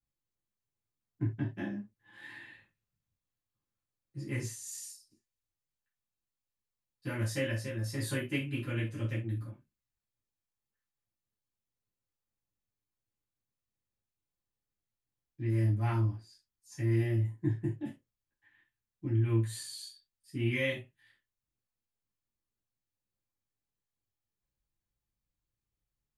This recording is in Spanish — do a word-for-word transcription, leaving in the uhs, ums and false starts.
Es, es- yo la sé, la sé, la sé, soy técnico electrotécnico. Bien, vamos. Sí, un lux. Sigue.